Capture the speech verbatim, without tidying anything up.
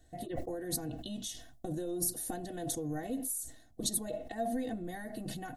executive orders on each of those fundamental rights, which is why every American cannot